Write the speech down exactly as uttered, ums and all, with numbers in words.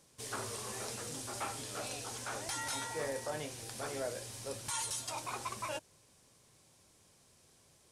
Okay, bunny, bunny rabbit, look.